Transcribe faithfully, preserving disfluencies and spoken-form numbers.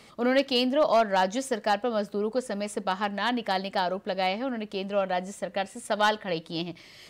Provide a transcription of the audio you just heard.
उन्होंने केंद्र और राज्य सरकार पर मजदूरों को समय से बाहर ना निकालने का आरोप लगाया है। उन्होंने केंद्र और राज्य सरकार से सवाल खड़े किए हैं।